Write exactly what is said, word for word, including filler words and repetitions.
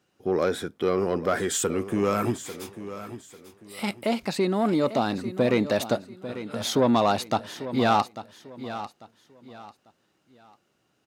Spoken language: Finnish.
on vähissä nykyään. Eh, ehkä siinä on jotain siinä perinteistä, on jotain perinteistä suomalaista ja, ja, ja, ja